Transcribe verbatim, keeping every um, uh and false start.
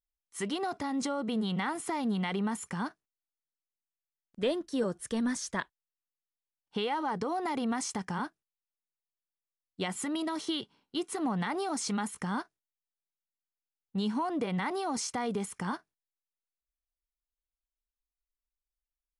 次の誕生日に何歳になりますか？電気をつけました。部屋はどうなりましたか？休みの日、いつも何をしますか？日本で何をしたいですか？